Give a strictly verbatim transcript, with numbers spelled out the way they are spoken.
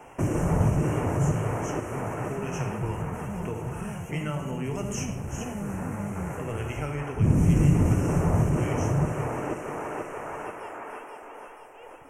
高齢者の頃とみんなあの弱ってしまうんですよ。だからリハビリとかいい